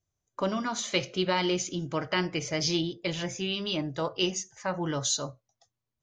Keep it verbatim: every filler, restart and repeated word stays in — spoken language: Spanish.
Con unos festivales importantes allí, el recibimiento es fabuloso.